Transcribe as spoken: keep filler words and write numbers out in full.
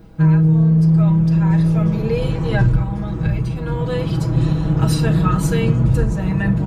Vanavond komt haar familie, die heb ik allemaal uitgenodigd als verrassing te zijn. Mijn